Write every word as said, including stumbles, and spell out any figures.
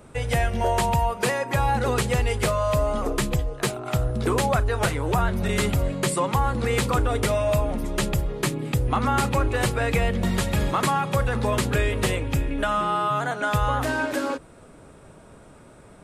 Do whatever you want, so man me got to yo. Mama got to forget, mama got to complaining. No, no, no.